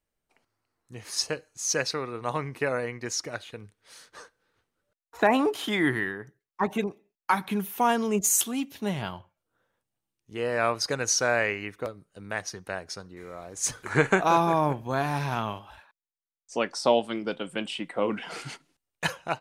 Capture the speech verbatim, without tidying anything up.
You've set- settled an ongoing discussion. Thank you. I can I can finally sleep now. Yeah, I was going to say, you've got a massive bags under your eyes. Oh, wow. It's like solving the Da Vinci Code.